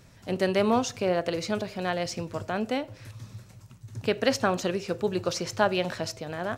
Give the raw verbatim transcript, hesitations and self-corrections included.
Entendemos que la televisión regional es importante, que presta un servicio público si está bien gestionada.